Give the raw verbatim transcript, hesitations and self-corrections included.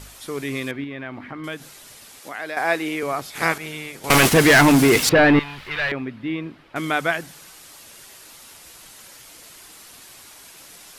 رسوله نبينا محمد وعلى آله وأصحابه ومن تبعهم بإحسان إلى يوم الدين. أما بعد،